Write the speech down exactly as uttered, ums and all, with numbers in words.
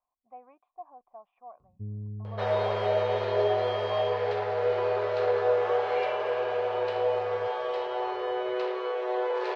They reached the hotel shortly.